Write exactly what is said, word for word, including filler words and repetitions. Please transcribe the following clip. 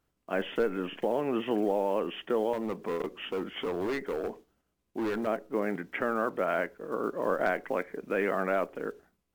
I said, as long as the law is still on the books, so it's illegal, we are not going to turn our back or, or act like they aren't out there.